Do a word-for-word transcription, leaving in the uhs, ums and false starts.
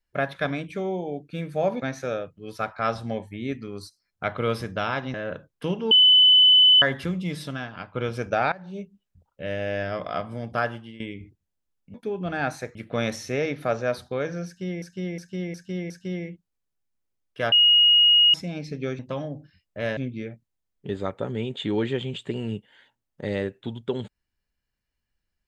praticamente o, o que envolve com essa, os acasos movidos, a curiosidade, é, tudo partiu disso, né? A curiosidade, é, a a vontade de tudo, né? De conhecer e fazer as coisas que, que, que, que, que, que a ciência de hoje, então, é, hoje em dia. Exatamente. E hoje a gente tem é, tudo tão